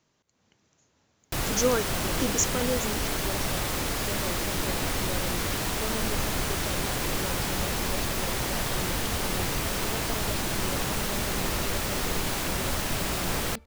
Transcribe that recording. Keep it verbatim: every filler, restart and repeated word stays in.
джой ты бесполезный